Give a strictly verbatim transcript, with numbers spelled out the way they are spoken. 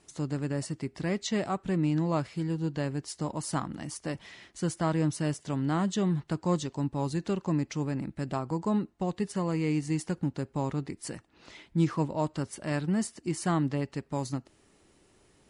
devetsto devedeset treće. a preminula hiljadu devetsto osamnaeste. Sa starijom sestrom Nađom, također kompozitorkom i čuvenim pedagogom, poticala je iz istaknute porodice. Njihov otac Ernest i sam dete poznat